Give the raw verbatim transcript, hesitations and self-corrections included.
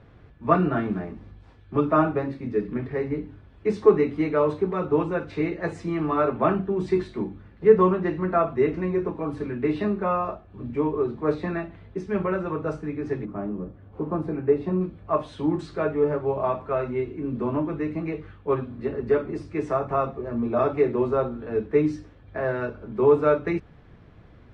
One nine nine Multan bench की judgement है ये, इसको देखिएगा। उसके बाद दो हज़ार छह S C M R one two six to, ये दोनों जजमेंट आप देख लेंगे तो कंसोलिडेशन का जो क्वेश्चन है इसमें बड़ा जबरदस्त तरीके से डिफाइन हुआ है। तो कंसोलिडेशन ऑफ सूट्स का जो है वो आपका ये इन दोनों को देखेंगे, और जब इसके साथ आप मिला के दो हजार तेईस दो हजार तेईस